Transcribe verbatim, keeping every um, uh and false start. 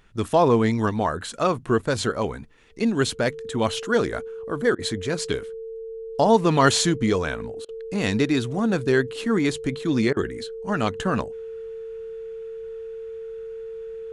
The following remarks of Professor Owen in respect to Australia are very suggestive. All the marsupial animals, and it is one of their curious peculiarities, are nocturnal.